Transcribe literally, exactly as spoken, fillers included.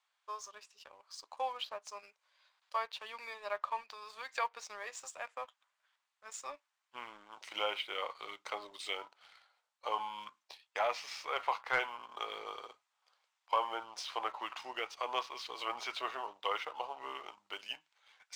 So, so richtig auch so komisch, halt so ein deutscher Junge, der da kommt. Und es wirkt ja auch ein bisschen racist einfach. Weißt du? Hm, vielleicht, ja, äh, kann so gut sein. Ähm, ja, es ist einfach kein, äh, vor allem wenn es von der Kultur ganz anders ist. Also wenn es jetzt zum Beispiel in Deutschland machen würde, in Berlin,